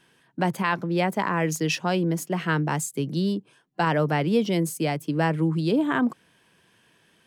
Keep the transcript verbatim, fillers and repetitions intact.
و تقویت ارزش‌هایی مثل همبستگی، برابری جنسیتی و روحیه هم